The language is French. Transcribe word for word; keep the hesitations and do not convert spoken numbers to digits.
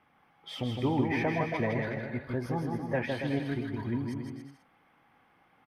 Son dos est chamois clair et présente des taches symétriques brunes.